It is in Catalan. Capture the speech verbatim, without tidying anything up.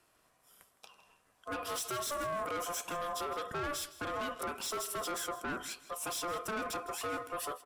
L'existència de nombrosos camins europeus permet accés dels usuaris, la facilitat de possibles